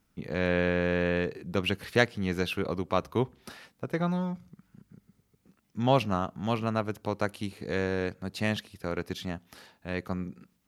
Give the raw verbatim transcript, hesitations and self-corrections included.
dobrze krwiaki nie zeszły od upadku. Dlatego no, można, można nawet po takich no, ciężkich teoretycznie